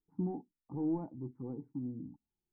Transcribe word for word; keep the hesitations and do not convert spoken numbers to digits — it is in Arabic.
اسمه هو بص هو اسمه